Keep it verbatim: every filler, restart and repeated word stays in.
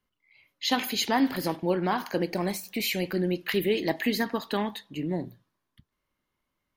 Charles Fishman présente Walmart comme étant l'institution économique privée la plus importante du monde.